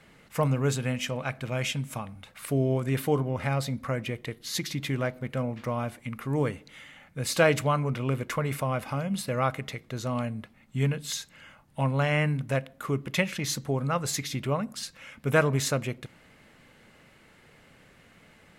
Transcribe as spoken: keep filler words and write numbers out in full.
from the Residential Activation Fund for the affordable housing project at sixty-two Lake McDonald Drive in Cooroy. The stage one will deliver twenty-five homes, their architect-designed units, on land that could potentially support another sixty dwellings, but that'll be subject to